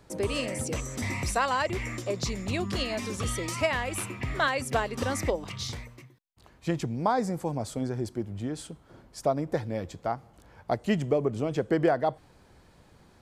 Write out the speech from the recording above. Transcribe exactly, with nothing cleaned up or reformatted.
Experiência. O salário é de mil quinhentos e seis reais, mais vale transporte. Gente, mais informações a respeito disso está na internet, tá? Aqui de Belo Horizonte é P B H.